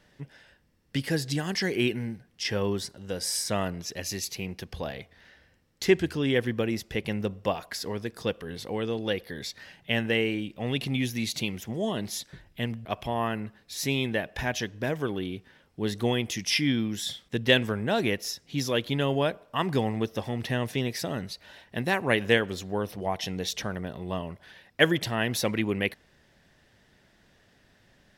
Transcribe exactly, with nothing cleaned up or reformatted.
Because DeAndre Ayton chose the Suns as his team to play. Typically, everybody's picking the Bucks or the Clippers or the Lakers, and they only can use these teams once, and upon seeing that Patrick Beverley was going to choose the Denver Nuggets, he's like, you know what? I'm going with the hometown Phoenix Suns. And that right there was worth watching this tournament alone. Every time somebody would make